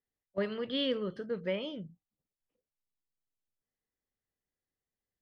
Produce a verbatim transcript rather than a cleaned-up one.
Oi, Murilo, tudo bem?